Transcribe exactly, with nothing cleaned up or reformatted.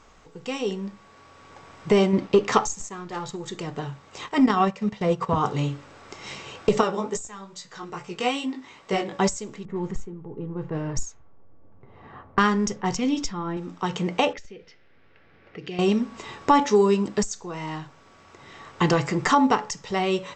again, then it cuts the sound out altogether. And now I can play quietly. If I want the sound to come back again, then I simply draw the cymbal in reverse. And at any time I can exit the game by drawing a square. And I can come back to play